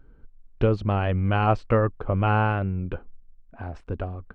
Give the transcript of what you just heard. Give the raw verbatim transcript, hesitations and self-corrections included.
"Does my master command?" asked the dog.